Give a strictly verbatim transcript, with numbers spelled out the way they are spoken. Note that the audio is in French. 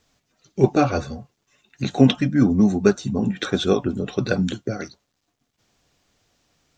Auparavant, il contribue au nouveau bâtiment du Trésor de Notre-Dame de Paris.